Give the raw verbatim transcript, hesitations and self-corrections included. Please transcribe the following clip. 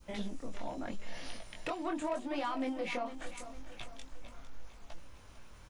Doesn't report me. Don't run towards me, I'm in the shop.